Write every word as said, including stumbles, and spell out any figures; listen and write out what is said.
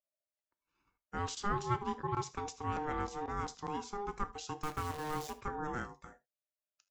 Els sòls agrícoles que ens trobem a la zona d'estudi són de capacitat hidrològica molt alta.